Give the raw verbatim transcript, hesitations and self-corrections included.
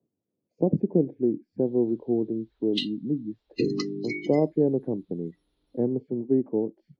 Subsequently, several recordings were leased from Star Piano Company, Emerson Records,